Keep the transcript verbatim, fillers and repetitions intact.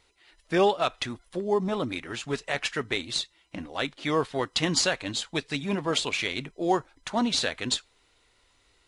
Fill up to four millimeters with extra base and light cure for ten seconds with the universal shade or twenty seconds